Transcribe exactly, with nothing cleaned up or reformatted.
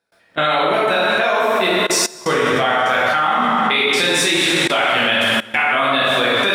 Uh, what the Health is, according to Vox dot com, a sensational documentary out on Netflix that